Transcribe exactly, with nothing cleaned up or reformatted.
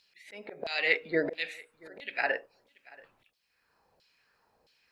think about it, you're going to forget about it.